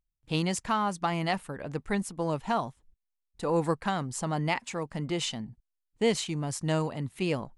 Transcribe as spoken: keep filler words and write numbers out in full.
Pain is caused by an effort of the principle of health to overcome some unnatural condition. This you must know and feel.